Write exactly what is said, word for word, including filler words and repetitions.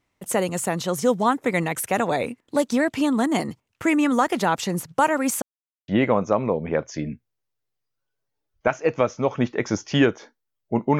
setting essentials you'll want for your next getaway, like European linen, premium luggage options, buttery soft. Jäger und Sammler umherziehen. Dass etwas noch nicht existiert und un